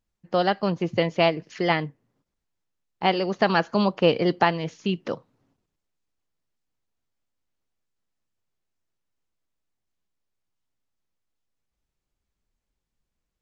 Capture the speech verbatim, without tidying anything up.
toda la consistencia del flan. A él le gusta más como que el panecito.